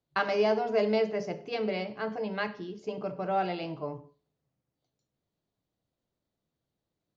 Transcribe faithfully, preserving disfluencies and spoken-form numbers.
A mediados del mes de septiembre, Anthony Mackie se incorporó al elenco.